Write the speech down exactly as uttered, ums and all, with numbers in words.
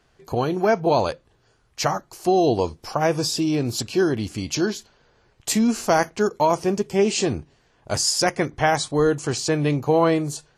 Bitcoin web wallet, chock full of privacy and security features, two-factor authentication, a second password for sending coins,